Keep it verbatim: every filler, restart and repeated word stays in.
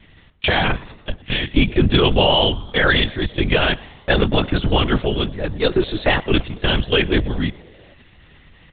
Chat. He can do them all. Very interesting guy. And the book is wonderful. And, and yeah, this has happened a few times lately where we